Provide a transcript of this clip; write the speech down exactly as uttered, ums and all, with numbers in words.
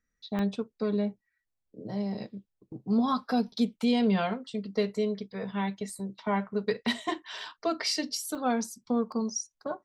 Yani çok böyle e, muhakkak git diyemiyorum. Çünkü dediğim gibi herkesin farklı bir bakış açısı var spor konusunda.